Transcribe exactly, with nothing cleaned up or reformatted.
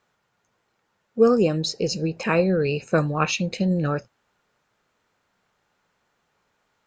Williams is a retiree from Washington, North Carolina.